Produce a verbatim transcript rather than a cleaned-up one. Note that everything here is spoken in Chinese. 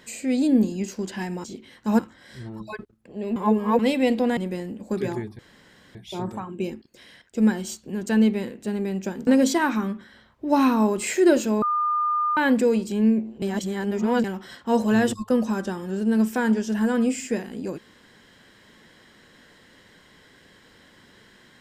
去印尼出差嘛，然后然后嗯嗯然后然后那边东南那边会比较比对对对，较是的。方便，就买那在那边在那边转那个厦航，哇，我去的时候饭就已经美亚西安的多少钱了，然后回来的时嗯候更夸张，就是那个饭就是他让你选有